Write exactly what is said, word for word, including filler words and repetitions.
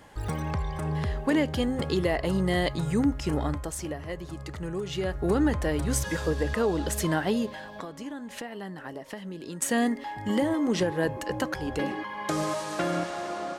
ولكن إلى أين يمكن أن تصل هذه التكنولوجيا؟ ومتى يصبح الذكاء الاصطناعي قادراً فعلاً على فهم الإنسان لا مجرد تقليده؟